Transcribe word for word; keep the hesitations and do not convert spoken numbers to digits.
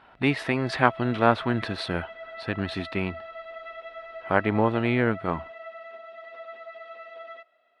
"These things happened last winter, sir," said Missus Dean. "Hardly more than a year ago."